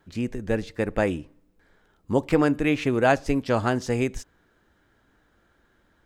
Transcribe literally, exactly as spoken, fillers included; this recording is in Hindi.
जीत दर्ज कर पाई। मुख्यमंत्री शिवराज सिंह चौहान सहित